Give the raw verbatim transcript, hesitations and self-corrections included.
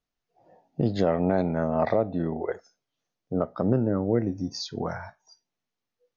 Iǧernanen ṛṛadyuwat leqqmen awal di teswaɛt.